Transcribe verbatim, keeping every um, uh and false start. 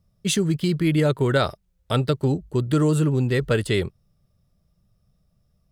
ఇషు Wikipedia కూడా అంతకు కొద్ది రోజుల ముందే పరిచయం.